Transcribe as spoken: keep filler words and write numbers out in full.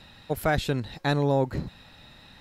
old-fashioned analog